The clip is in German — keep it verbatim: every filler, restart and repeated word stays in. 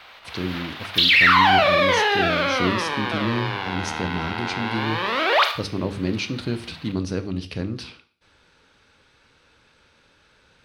auf dem, auf dem Kamin eines der schönsten Dinge, eines der magischen Dinge, dass man auf Menschen trifft, die man selber nicht kennt.